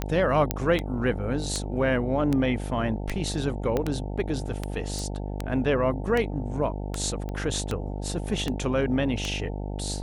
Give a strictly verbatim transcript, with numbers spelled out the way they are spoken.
There are great rivers where one may find pieces of gold as big as the fist, and there are great rocks of crystal sufficient to load many ships.